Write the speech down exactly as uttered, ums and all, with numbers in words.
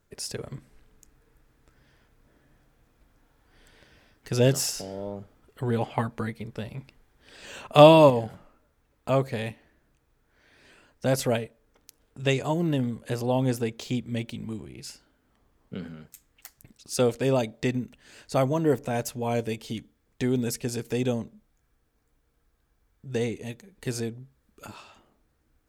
It's to him. Because that's a real heartbreaking thing. Oh, yeah. Okay. That's right. They own him as long as they keep making movies. Mm-hmm. So if they like didn't, so I wonder if that's why they keep doing this. Because if they don't, they because it. Uh,